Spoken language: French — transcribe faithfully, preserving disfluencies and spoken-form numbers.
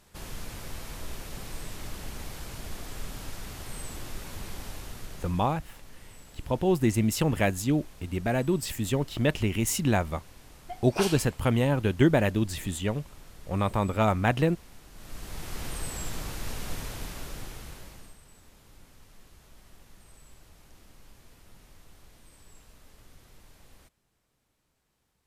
The Moth, qui propose des émissions de radio et des balados-diffusions qui mettent les récits de l'avant. Au cours de cette première de deux balados-diffusions, on entendra Madeleine,